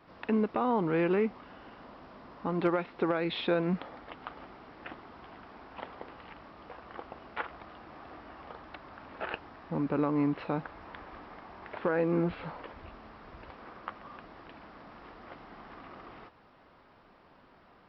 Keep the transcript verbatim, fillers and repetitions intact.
in the barn really, under restoration. One belonging to friends.